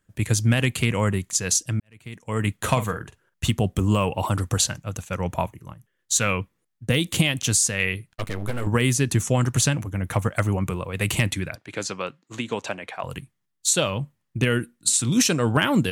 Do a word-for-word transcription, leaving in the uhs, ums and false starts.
because Medicaid already exists and Medicaid already covered people below one hundred percent of the federal poverty line. So they can't just say, okay, we're going to raise it to four hundred percent. We're going to cover everyone below it. They can't do that because of a legal technicality. So their solution around